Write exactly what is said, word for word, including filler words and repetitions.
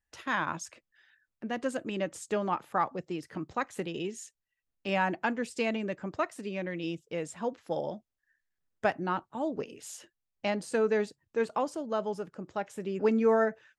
task. And that doesn't mean it's still not fraught with these complexities. And understanding the complexity underneath is helpful, but not always. And so there's there's also levels of complexity when you're